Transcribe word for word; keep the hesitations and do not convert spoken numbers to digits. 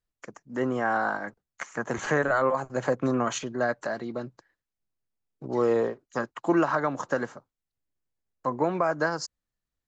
كانت الدنيا كانت الفرقة الواحدة فيها اتنين وعشرين لاعب تقريبا، وكانت كل حاجة مختلفة. فجم بعدها